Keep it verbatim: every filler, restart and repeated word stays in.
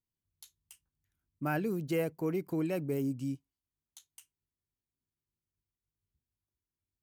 Màálù jẹ koríko lẹ́gbẹ̀ẹ́ igi.